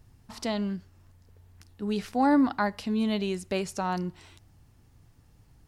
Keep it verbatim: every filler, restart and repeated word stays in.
Often we form our communities based on